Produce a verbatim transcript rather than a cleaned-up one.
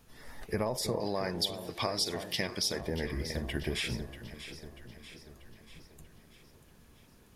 It also aligns with the positive campus identity and tradition.